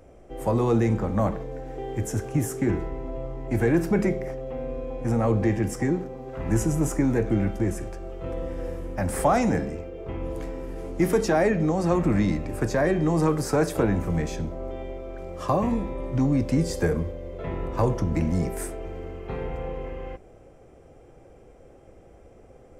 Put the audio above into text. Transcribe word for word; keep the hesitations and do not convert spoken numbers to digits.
follow a link or not. It's a key skill. If arithmetic is an outdated skill, this is the skill that will replace it. And finally, if a child knows how to read, if a child knows how to search for information, how do we teach them how to believe?